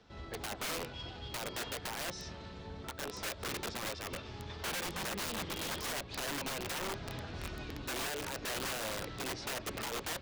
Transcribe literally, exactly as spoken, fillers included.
P K B, Partai P K S akan siap bersama-sama. Pada kesempatan ini siap saya memandang dengan adanya inisiatif angket